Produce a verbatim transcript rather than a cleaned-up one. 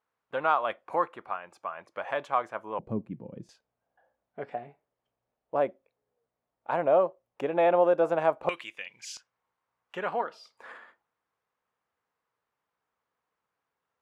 They're not like porcupine spines, but hedgehogs have little pokey boys. Okay. Like, I don't know. Get an animal that doesn't have pokey things. Get a horse.